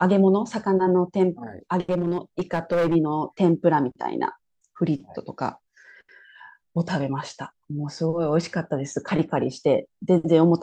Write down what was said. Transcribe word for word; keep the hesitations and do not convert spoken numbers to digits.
揚げ物、魚の天、はい、揚げ物、イカとエビの天ぷらみたいなフリットとかを食べました。もうすごい美味しかったです。カリカリして、全然重